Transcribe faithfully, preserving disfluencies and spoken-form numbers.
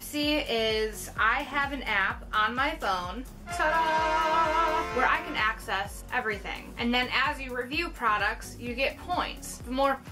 See is I have an app on my phone, ta-da, where I can access everything. And then as you review products, you get points. The more